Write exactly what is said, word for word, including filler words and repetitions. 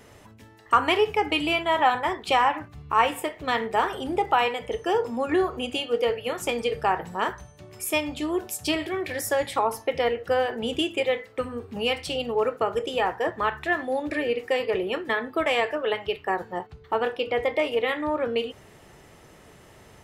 அமெரிக்க பில்லியனரான Jared Isaacman தான் இந்த பயணத்திற்கு முழு நிதி உதவியும் செஞ்சிருக்காருங்க. சென்ட் ஜூட்ஸ் சில்ட்ரன் ரிசர்ச் ஹாஸ்பிட்டலுக்கு நிதி திரட்டும் முயற்சியின் ஒரு பகுதியாக மற்ற மூன்று இருக்கைகளையும் நன்கொடையாக வழங்கியிருக்காருங்க. அவர் கிட்டத்தட்ட இருநூறு மில்